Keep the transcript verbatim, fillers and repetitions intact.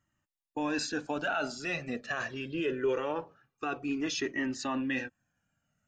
با استفاده از ذهن تحلیلی لورا و بینش انسان محور